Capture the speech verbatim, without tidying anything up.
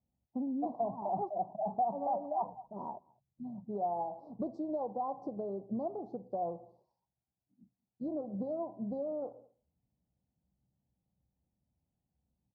And I love that. Yeah, but you know, back to the membership though, you know, they're, they're